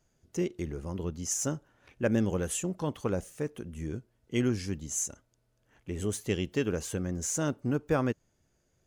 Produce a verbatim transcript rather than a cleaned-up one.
et le vendredi saint la même relation qu'entre la fête Dieu et le jeudi saint. Les austérités de la semaine sainte ne permettent